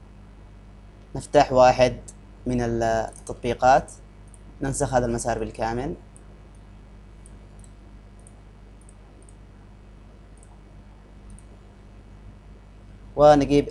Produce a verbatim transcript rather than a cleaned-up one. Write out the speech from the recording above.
نفتح واحد من التطبيقات، ننسخ هذا المسار بالكامل، ونجيب